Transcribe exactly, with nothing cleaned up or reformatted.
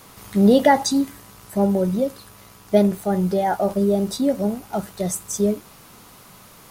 Negativ formuliert, wenn von der Orientierung auf das Ziel